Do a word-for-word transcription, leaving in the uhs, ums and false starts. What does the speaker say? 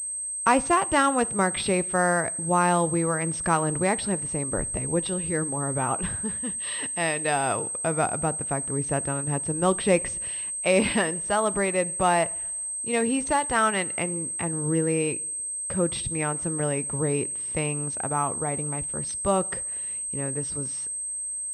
I sat down with Mark Schaefer while we were in Scotland. We actually have the same birthday, which you'll hear more about, and uh, about about the fact that we sat down and had some milkshakes and celebrated. But you know, he sat down and and and really coached me on some really great things about writing my first book. You know, this was